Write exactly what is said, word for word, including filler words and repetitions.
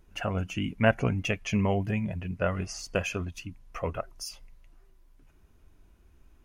metallurgy, metal injection molding, and in various specialty products.